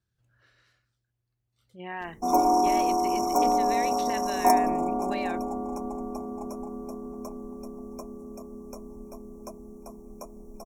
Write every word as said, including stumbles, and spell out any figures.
Yeah, yeah, it's it's it's a very clever um, way of.